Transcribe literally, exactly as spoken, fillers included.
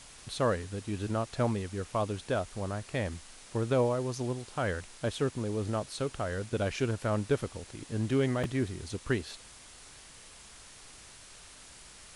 sorry that you did not tell me of your father's death when I came, for though I was a little tired, I certainly was not so tired that I should have found difficulty in doing my duty as a priest.